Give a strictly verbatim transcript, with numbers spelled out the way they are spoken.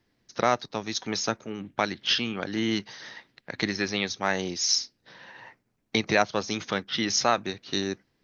abstrato, talvez começar com um palitinho ali, aqueles desenhos mais, entre aspas, infantis, sabe? Que